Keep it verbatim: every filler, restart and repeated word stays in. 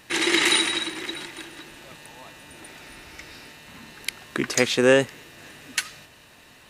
Good texture there.